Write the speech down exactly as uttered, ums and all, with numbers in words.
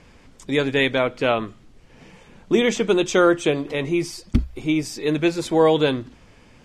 the other day about um, leadership in the church, and, and he's he's in the business world, and